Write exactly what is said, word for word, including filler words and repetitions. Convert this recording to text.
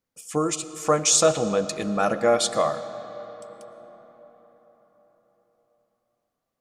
First French settlement in Madagascar.